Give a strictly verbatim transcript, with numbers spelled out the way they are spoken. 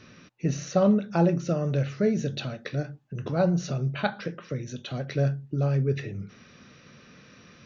His son Alexander Fraser-Tytler and grandson Patrick Fraser-Tytler lie with him.